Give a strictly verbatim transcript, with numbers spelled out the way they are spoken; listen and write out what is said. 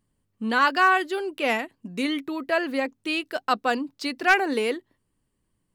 नागार्जुनकेँ दिल टूटल व्यक्तिक अपन चित्रण लेल